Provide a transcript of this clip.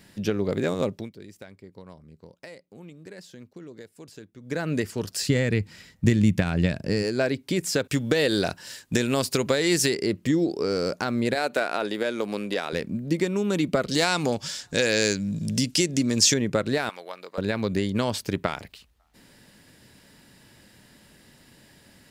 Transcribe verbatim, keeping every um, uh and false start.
Gianluca, vediamo dal punto di vista anche economico, è un ingresso in quello che è forse il più grande forziere dell'Italia, eh, la ricchezza più bella del nostro paese e più eh, ammirata a livello mondiale. Di che numeri parliamo, eh, di che dimensioni parliamo quando parliamo dei nostri parchi?